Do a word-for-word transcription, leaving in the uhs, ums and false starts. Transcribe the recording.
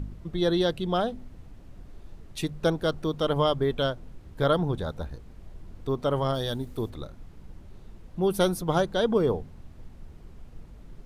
पियरिया की माए, छित्तन का तोतरवा बेटा गरम हो जाता है। तोतरवा यानी तोतला। मुँह संस भाई कै बोयो?